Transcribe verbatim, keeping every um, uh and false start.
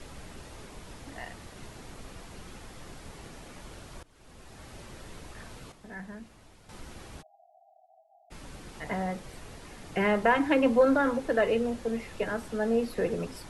Aha, evet. Ee, ben hani bundan bu kadar emin konuşurken aslında neyi söylemek istiyorum?